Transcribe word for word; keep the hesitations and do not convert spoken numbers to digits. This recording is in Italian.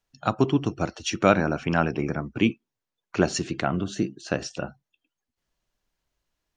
Ha potuto partecipare alla finale del Grand Prix classificandosi sesta.